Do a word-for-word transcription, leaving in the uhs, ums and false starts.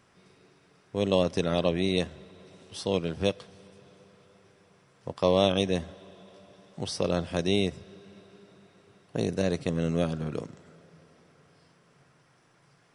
واللغة العربية، أصول الفقه وقواعده، مصطلح الحديث، غير ذلك من أنواع العلوم.